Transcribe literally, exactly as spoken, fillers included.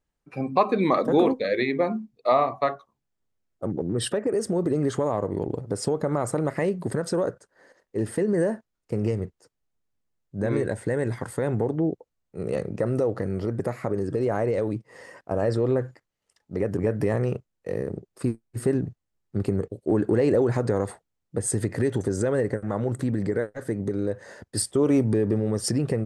كان قاتل مأجور فاكره؟ تقريبا، اه فاكر. أم- مش فاكر اسمه ايه بالانجلش ولا عربي والله، بس هو كان مع سلمى حايك، وفي نفس الوقت الفيلم ده كان جامد. ده من مم. الافلام اللي حرفيا برضو يعني جامده، وكان الريت بتاعها بالنسبه لي عالي قوي. انا عايز اقول لك بجد بجد يعني، آه، في فيلم يمكن قل- قليل قوي حد يعرفه، بس فكرته في الزمن اللي كان معمول فيه بالجرافيك بال- بالستوري ب- بممثلين كان